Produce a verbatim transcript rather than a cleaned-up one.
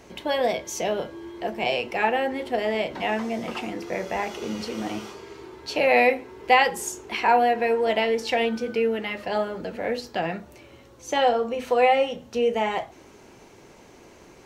The toilet. So, okay, got on the toilet. Now I'm going to transfer back into my chair. That's, however, what I was trying to do when I fell on the first time. So, before I do that,